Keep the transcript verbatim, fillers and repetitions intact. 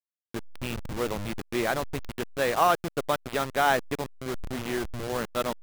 the team where they'll need to be. I don't think you just say, oh, it's just a bunch of young guys, give them two or three years more and let them